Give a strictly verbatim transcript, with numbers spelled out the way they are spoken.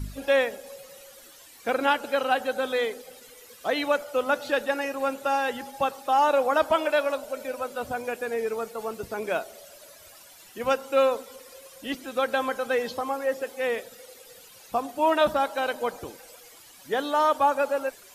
ಕರ್ನಾಟಕ ರಾಜ್ಯದಲ್ಲಿ ಐವತ್ತು ಲಕ್ಷ ಜನ ಇರುವಂತ ಇಪ್ಪತ್ತಾರು ಒಳಪಂಗಡಗಳು ಕೊಟ್ಟಿರುವಂತ ಸಂಘಟನೆ ಇರುವಂತ ಒಂದು ಸಂಘ. ಇವತ್ತು ಇಷ್ಟು ದೊಡ್ಡ ಮಟ್ಟದ ಈ ಸಮಾವೇಶಕ್ಕೆ ಸಂಪೂರ್ಣ ಸಹಕಾರ ಕೊಟ್ಟು ಎಲ್ಲಾ ಭಾಗದಲ್ಲಿ